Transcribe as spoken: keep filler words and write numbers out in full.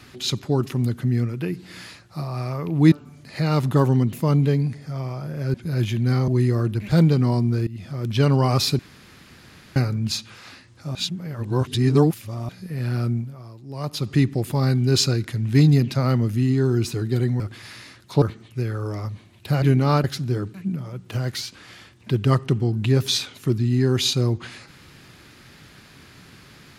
support from the community. Uh, we have government funding. Uh, as, as you know, we are dependent on the uh, generosity of friends. Uh, either, uh, and uh, lots of people find this a convenient time of year as they're getting their uh, tax, do not their uh, tax deductible gifts for the year. So